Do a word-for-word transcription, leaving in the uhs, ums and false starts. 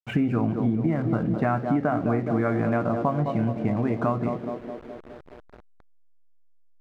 是一种以面粉加鸡蛋为主要原料的方形甜味糕点。